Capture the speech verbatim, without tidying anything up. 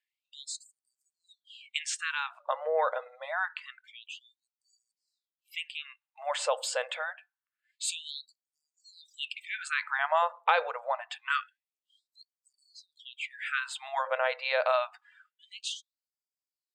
instead of a more American culture thinking more self-centered. So, like, if I was that grandma, I would have wanted to know. Culture has more of an idea of